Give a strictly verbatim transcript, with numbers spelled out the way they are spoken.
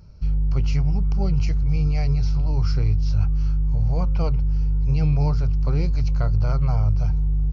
Почему Пончик меня не слушается? Вот он не может прыгать, когда надо.